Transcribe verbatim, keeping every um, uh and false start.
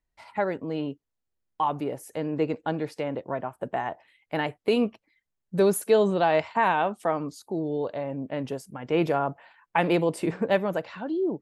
inherently obvious and they can understand it right off the bat. And I think those skills that I have from school and and just my day job, I'm able to, everyone's like, how do you